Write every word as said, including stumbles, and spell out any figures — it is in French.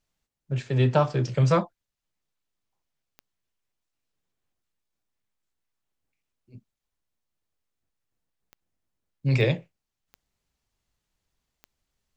Tu fais des tartes, des trucs comme ça? Ok.